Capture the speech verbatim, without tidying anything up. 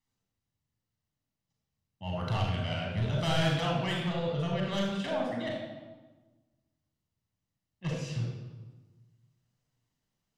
while we're talking about it. Because if I don't wait till if I wait till after the show, I forget.